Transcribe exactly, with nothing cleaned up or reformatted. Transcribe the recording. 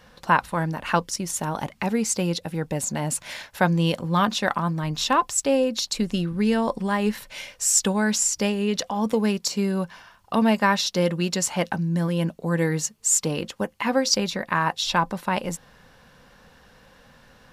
platform that helps you sell at every stage of your business, from the launch your online shop stage to the real life store stage, all the way to, oh my gosh, did we just hit a million orders stage? Whatever stage you're at, Shopify is